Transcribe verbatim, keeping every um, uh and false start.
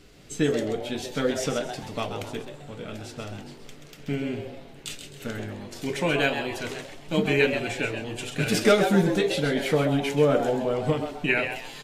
theory which is very selective about what it what it understands. Mm. Very odd. We'll try it out later. That'll be the end of the show. We'll just go, we'll just go through the dictionary trying each word one by one. Yeah.